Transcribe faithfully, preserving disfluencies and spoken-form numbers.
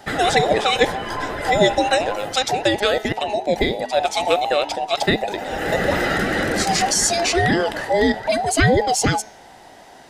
我是老师，因为东南亚在从北边与他们不比，在这几个里面冲他推广的。是说现实可以不想不想。